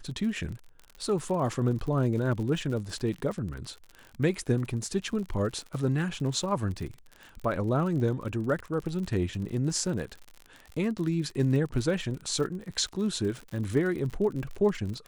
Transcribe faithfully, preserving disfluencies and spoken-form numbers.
Constitution, so far from implying an abolition of the state governments, makes them constituent parts of the national sovereignty by allowing them a direct representation in the Senate, and leaves in their possession certain exclusive and very important portions